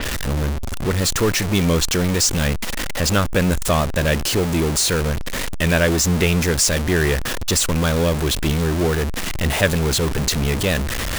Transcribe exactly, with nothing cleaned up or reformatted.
What has tortured me most during this night has not been the thought that I'd killed the old servant, and that I was in danger of Siberia just when my love was being rewarded, and heaven was open to me again.